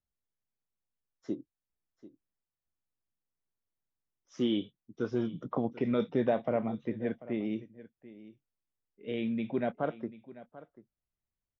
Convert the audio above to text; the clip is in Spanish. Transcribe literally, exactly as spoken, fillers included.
Sí, sí, entonces como que no te da para mantenerte en ninguna parte.